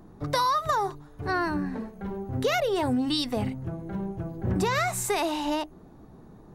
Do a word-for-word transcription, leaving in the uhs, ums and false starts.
¡Todo! Mm. ¿Qué haría un líder? Ya sé.